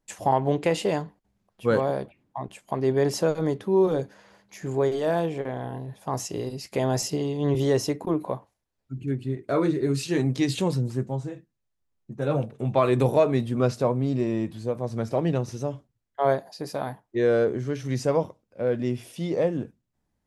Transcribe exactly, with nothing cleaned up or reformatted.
tu prends un bon cachet, hein. Tu Ouais. vois, tu prends, tu prends des belles sommes et tout, euh, tu voyages. euh, Enfin, c'est c'est quand même assez, une vie assez cool, quoi. Ok, ok. Ah oui, et aussi j'avais une question, ça me fait penser. Tout à l'heure, on, on parlait de Rome et du Master mille et tout ça. Enfin, c'est Master mille, hein, c'est ça? Ouais, c'est ça, ouais. Et euh, je, je voulais savoir, euh, les filles, elles.